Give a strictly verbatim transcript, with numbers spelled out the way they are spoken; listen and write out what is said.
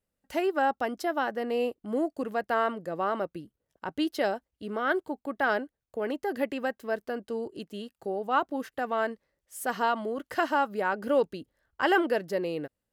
तथैव पञ्चवादने मू कुर्वतां गवामपि। अपि च इमान् कुक्कुटान् क्वणितघटीवत् वर्तन्तु इति को वा पूष्टवान्? सः मूर्खः व्याघ्रोऽपि। अलं गर्जनेन।